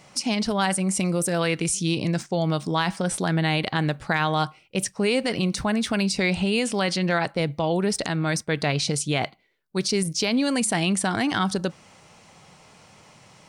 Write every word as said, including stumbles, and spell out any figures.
tantalising singles earlier this year in the form of Lifeless Lemonade and The Prowler, it's clear that in twenty twenty-two, he and Legend are at their boldest and most bodacious yet, which is genuinely saying something after the